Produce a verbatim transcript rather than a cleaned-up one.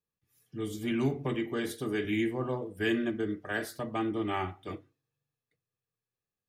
Lo sviluppo di questo velivolo venne ben presto abbandonato.